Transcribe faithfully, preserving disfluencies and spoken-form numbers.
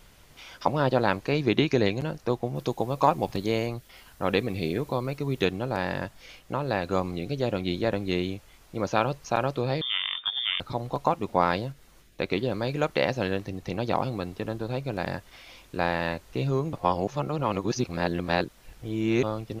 Không ai cho làm cái vị trí cái liền đó. Tôi cũng tôi cũng có code một thời gian rồi để mình hiểu coi mấy cái quy trình nó là nó là gồm những cái giai đoạn gì giai đoạn gì. Nhưng mà sau đó sau đó tôi thấy không có code được hoài á. Tại kiểu như là mấy cái lớp trẻ rồi lên thì thì nó giỏi hơn mình, cho nên tôi thấy cái là là cái hướng họ hữu phán đối non được của việc mà mà nhiều hơn.